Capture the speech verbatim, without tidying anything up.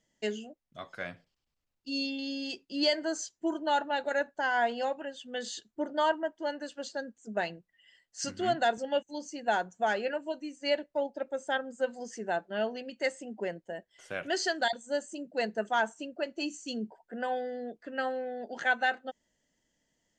Ok. E, e anda-se por norma, agora está em obras, mas por norma tu andas bastante bem. Se uhum. tu andares a uma velocidade, vai, eu não vou dizer para ultrapassarmos a velocidade, não é? O limite é cinquenta. Certo. Mas se andares a cinquenta, vá a cinquenta e cinco, que não, que não, o radar não